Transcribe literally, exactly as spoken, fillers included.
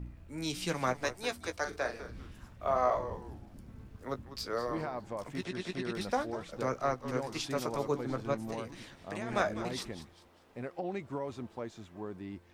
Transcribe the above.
не фирма «Однодневка» и так далее. Вот Вьюта от две тысячи двадцатого года номер двадцать три прямо